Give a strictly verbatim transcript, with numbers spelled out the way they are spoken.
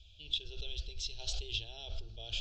Exatamente, tem que se rastejar por baixo